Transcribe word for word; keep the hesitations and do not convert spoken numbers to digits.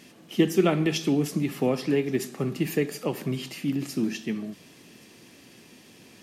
Hierzulande stoßen die Vorschläge des Pontifex auf nicht viel Zustimmung.